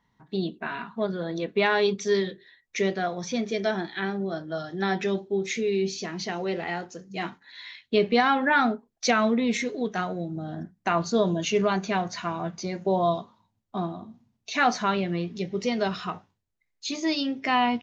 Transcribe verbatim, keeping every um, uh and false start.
避吧，或者也不要一直觉得我现阶段很安稳了，那就不去想想未来要怎样，也不要让焦虑去误导我们，导致我们去乱跳槽，结果呃跳槽也没也不见得好。其实应该